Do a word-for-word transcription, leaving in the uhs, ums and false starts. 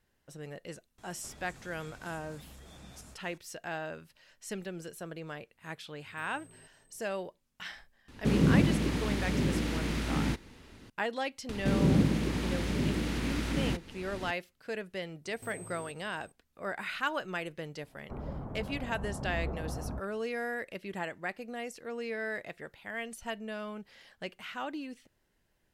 something that is a spectrum of types of symptoms that somebody might actually have. So, I mean, I just keep going back to this one thought. I'd like to know, you know, if you think your life could have been different growing up, or how it might have been different if you'd had this diagnosis earlier, if you'd had it recognized earlier, if your parents had known, like, how do you th-